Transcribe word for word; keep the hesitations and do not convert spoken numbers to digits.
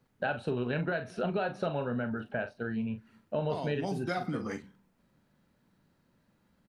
Absolutely. I'm glad. I'm glad someone remembers Pastorini. Almost oh, made it. Most to the definitely.